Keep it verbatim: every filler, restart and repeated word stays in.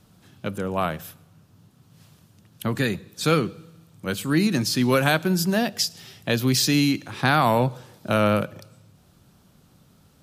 of their life. Okay, so let's read and see what happens next as we see how uh,